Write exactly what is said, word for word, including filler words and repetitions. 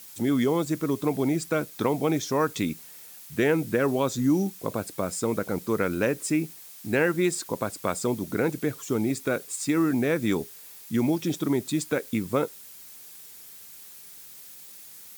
dois mil e onze pelo trombonista Trombone Shorty, Then There Was You, com a participação da cantora Letzi, Nervous, com a participação do grande percussionista Cyril Neville e o multi-instrumentista Ivan